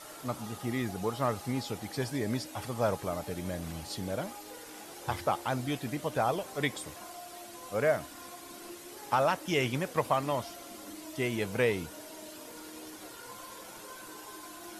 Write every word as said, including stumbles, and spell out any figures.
να το διαχειρίζεται. Μπορείς να ρυθμίσεις ότι ξέρεις τι, εμείς αυτά τα αεροπλάνα περιμένουμε σήμερα. Αυτά. Αν δει οτιδήποτε άλλο, ρίξτε το. Ωραία. Αλλά τι έγινε, προφανώς και οι Εβραίοι